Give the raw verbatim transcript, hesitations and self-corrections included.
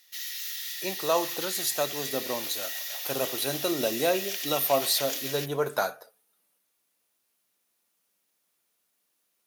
Inclou tres estàtues de bronze que representen la llei, la força i la llibertat.